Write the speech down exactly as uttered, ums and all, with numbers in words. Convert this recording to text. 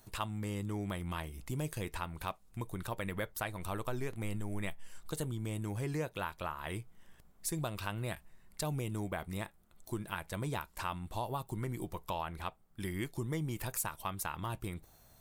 ทำเมนูใหม่ๆที่ไม่เคยทำครับเมื่อคุณเข้าไปในเว็บไซต์ของเขาแล้วก็เลือกเมนูเนี่ยก็จะมีเมนูให้เลือกหลากหลายซึ่งบางครั้งเนี่ยเจ้าเมนูแบบนี้คุณอาจจะไม่อยากทำเพราะว่าคุณไม่มีอุปกรณ์ครับหรือคุณไม่มีทักษะความสามารถเพียง